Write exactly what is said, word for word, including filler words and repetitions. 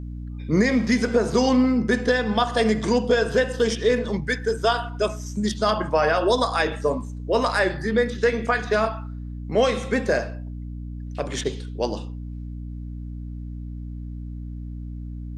Nimm diese Personen, bitte macht eine Gruppe, setzt euch in und bitte sagt, dass es nicht Nabil war, ja? Wallah Eid sonst. Wallah Eid, die Menschen denken falsch, ja? Mois, bitte. Abgeschickt, Wallah.